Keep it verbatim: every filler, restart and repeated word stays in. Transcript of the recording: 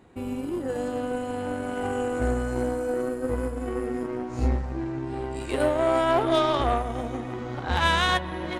You're all I